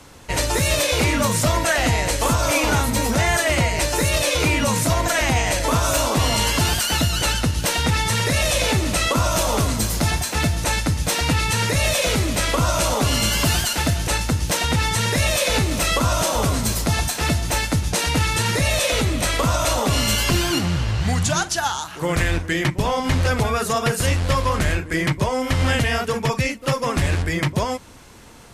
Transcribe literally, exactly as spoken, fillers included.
Sí. Y los hombres. Oh. Y las mujeres. Sí. Y los hombres. Oh. Sí. Oh. Sí. Oh. Sí. Oh. Sí. Oh. Muchacha. Con el ping-pong te mueves suavecito, con el ping-pong menéate un poquito, con el ping-pong.